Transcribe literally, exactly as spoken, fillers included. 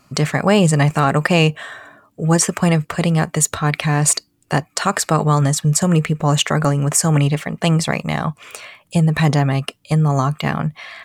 different ways. And I thought, okay, what's the point of putting out this podcast that talks about wellness when so many people are struggling with so many different things right now in the pandemic, in the lockdown?